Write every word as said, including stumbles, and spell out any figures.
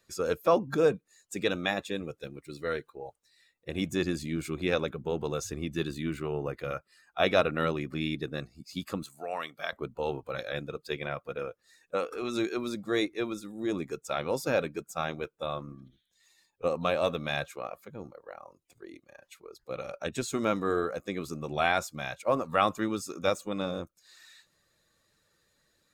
So it felt good to get a match in with him, which was very cool. And he did his usual. He had like a boba list, and he did his usual, like a, I got an early lead, and then he, he comes roaring back with boba, but I, I ended up taking out. But uh, uh, it was a, it was a great, it was a really good time. I also had a good time with um uh, my other match. Well, I forget what my round three match was, but uh, I just remember, I think it was in the last match. Oh, no, round three was, that's when uh